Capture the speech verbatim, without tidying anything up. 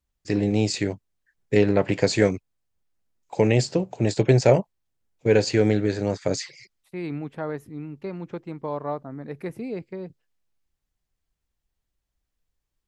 desde el inicio de la aplicación. Con esto, con esto pensado, hubiera sido mil veces más fácil. Sí, muchas veces, y que mucho tiempo ahorrado también. Es que sí, es que